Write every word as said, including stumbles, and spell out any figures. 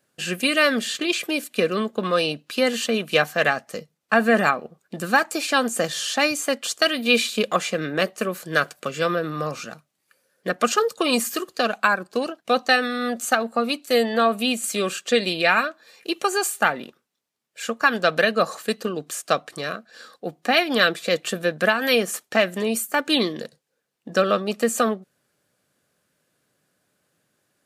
Żwirem szliśmy w kierunku mojej pierwszej via ferraty, Averału, dwa tysiące sześćset czterdzieści osiem metrów nad poziomem morza. Na początku instruktor Artur, potem całkowity nowicjusz, czyli ja i pozostali. Szukam dobrego chwytu lub stopnia, upewniam się, czy wybrany jest pewny i stabilny. Dolomity są